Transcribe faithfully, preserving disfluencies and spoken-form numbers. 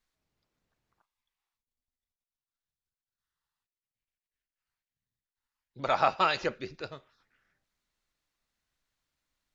Brava, hai capito?